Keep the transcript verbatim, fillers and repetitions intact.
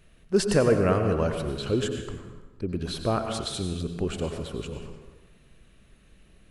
This telegram he left with his housekeeper to be dispatched as soon as the post office was off.